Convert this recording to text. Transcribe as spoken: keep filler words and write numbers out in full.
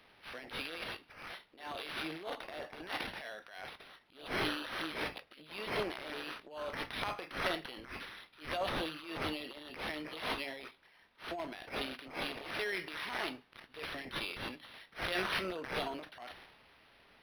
Frenzy Legion. Now, if you look at the next paragraph, you'll see he's using a, well, it's a topic sentence. He's also using it in a transitionary format. So you can see the theory behind differentiation stems from the zone of